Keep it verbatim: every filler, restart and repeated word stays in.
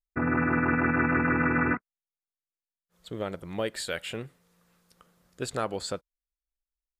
Let's move on to the mic section. This knob will set